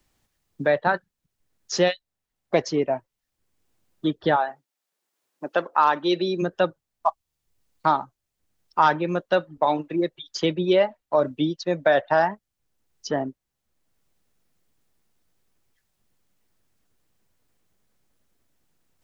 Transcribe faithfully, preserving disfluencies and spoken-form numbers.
बैठा चैन कचेरा, ये क्या है? मतलब आगे भी मतलब, हाँ, आगे मतलब बाउंड्री है, पीछे भी है, और बीच में बैठा है चैन।